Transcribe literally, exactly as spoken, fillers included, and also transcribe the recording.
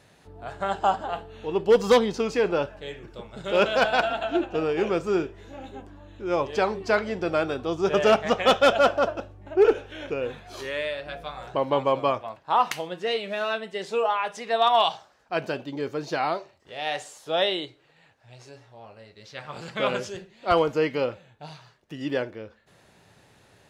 我的脖子终于出现了，可以蠕动了。真的，原本是那种僵僵硬的男人都是要这样做。对，耶，太棒了，棒棒棒棒。好，我们今天影片到那边结束啦，记得帮我按赞、订阅、分享。Yes， 所以没事，我好累，等一下我再过去按完这个，抵一两个。